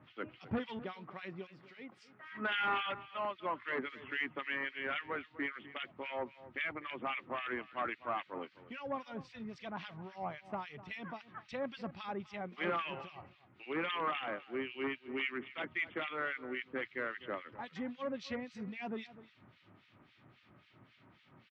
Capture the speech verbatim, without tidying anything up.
People going crazy on the streets? No, no one's going crazy on the streets. I mean, everybody's being respectful. Tampa knows how to party and party properly. You know, one of those cities that's going to have riots, aren't you? Tampa, Tampa's a party town. We don't, we don't riot. We, we, we respect each other and we take care of each other. Hey, Jim, what are the chances now that...